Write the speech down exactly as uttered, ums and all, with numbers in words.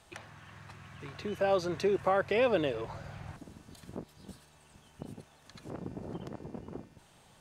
The two thousand two Park Avenue.